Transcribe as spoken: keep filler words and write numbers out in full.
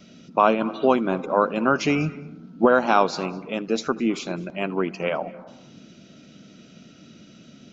by employment are energy, warehousing and distribution, and retail.